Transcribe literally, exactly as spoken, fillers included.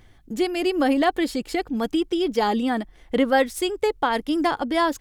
जे मेरी महिला प्रशिक्षक मती धीरजै आह्लियां न, रिवर्सिंग ते पार्किंग दा अभ्यास